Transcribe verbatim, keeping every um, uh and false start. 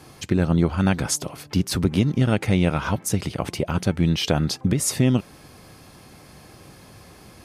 Spielerin Johanna Gastorf, die zu Beginn ihrer Karriere hauptsächlich auf Theaterbühnen stand, bis Film